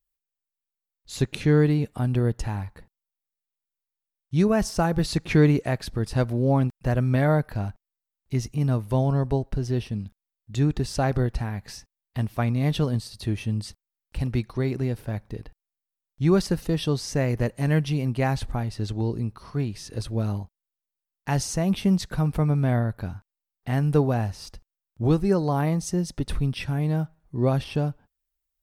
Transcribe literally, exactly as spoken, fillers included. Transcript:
Security under attack. U S cybersecurity experts have warned that America is in a vulnerable position due to cyber attacks, and financial institutions can be greatly affected. U S officials say that energy and gas prices will increase as well. As sanctions come from America and the West, will the alliances between China, Russia,